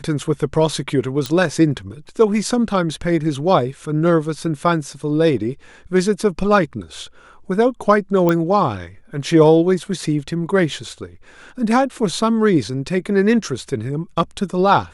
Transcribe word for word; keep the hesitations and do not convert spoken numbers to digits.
acquaintance with the prosecutor was less intimate, though he sometimes paid his wife, a nervous and fanciful lady, visits of politeness, without quite knowing why, and she always received him graciously, and had for some reason taken an interest in him up to the last.